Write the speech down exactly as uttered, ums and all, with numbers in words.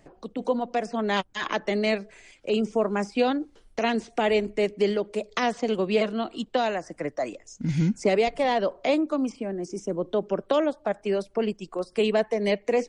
tú como persona a tener información transparente de lo que hace el gobierno y todas las secretarías. Uh-huh. Se había quedado en comisiones y se votó por todos los partidos políticos que iba a tener tres